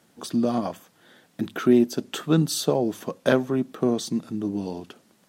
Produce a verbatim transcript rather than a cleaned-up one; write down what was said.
love and creates a twin soul for every person in the world.